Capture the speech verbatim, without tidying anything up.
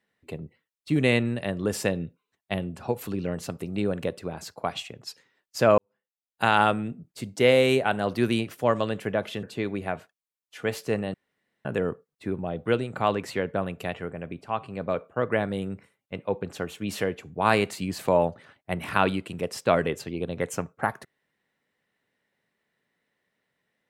You can tune in and listen and hopefully learn something new and get to ask questions. So um, today, and I'll do the formal introduction too, we have Tristan and other two of my brilliant colleagues here at Bellingcat who are going to be talking about programming and open source research, why it's useful, and how you can get started. So you're going to get some practical